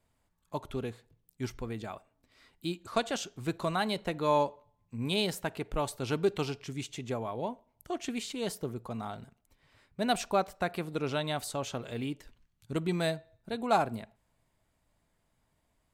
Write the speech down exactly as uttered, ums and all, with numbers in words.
o których już powiedziałem. I chociaż wykonanie tego nie jest takie proste, żeby to rzeczywiście działało, to oczywiście jest to wykonalne. My na przykład takie wdrożenia w Social Elite robimy regularnie.